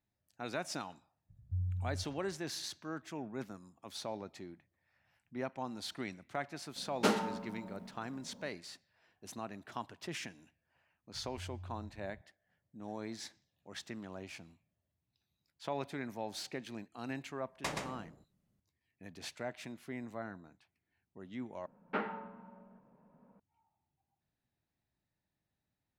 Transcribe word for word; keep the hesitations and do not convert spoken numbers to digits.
How does that sound? All right, so what is this spiritual rhythm of solitude? Be up on the screen. The practice of solitude is giving God time and space. It's not in competition with social contact, noise, or stimulation. Solitude involves scheduling uninterrupted time in a distraction-free environment where you are